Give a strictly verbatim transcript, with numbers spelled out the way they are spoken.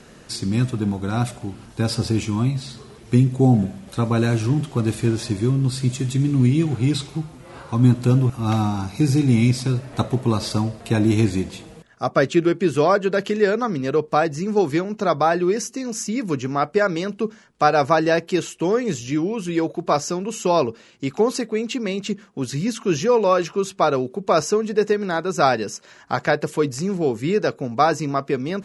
crescimento demográfico dessas regiões, bem como trabalhar junto com a Defesa Civil no sentido de diminuir o risco, aumentando a resiliência da população que ali reside. A partir do episódio daquele ano, a Mineropar desenvolveu um trabalho extensivo de mapeamento para avaliar questões de uso e ocupação do solo e, consequentemente, os riscos geológicos para a ocupação de determinadas áreas. A carta foi desenvolvida com base em mapeamento